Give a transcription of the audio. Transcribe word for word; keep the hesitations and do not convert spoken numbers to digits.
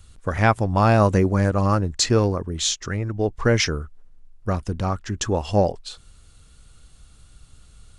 For half a mile they went on until a restrainable pressure brought the doctor to a halt.